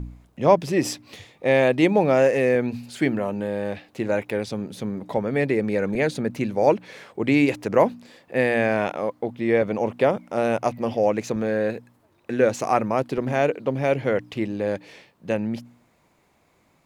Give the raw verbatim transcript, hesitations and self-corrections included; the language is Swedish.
Ja, precis. Eh, det är många eh, swimrun-tillverkare som, som kommer med det mer och mer som ett tillval. Och det är jättebra. Eh, och det är även Orca. Eh, att man har liksom eh, lösa armar. De här, de här hör till eh, den mitt